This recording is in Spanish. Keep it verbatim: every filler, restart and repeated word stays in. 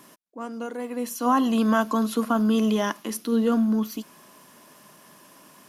Cuando regresó a Lima con su familia, estudió música.